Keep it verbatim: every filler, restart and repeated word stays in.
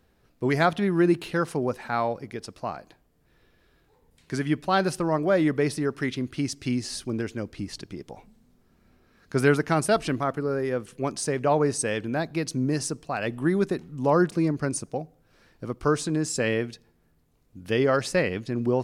But we have to be really careful with how it gets applied. Because if you apply this the wrong way, you're basically you're preaching peace, peace when there's no peace to people. Because there's a conception popularly of once saved, always saved, and that gets misapplied. I agree with it largely in principle. If a person is saved, they are saved and will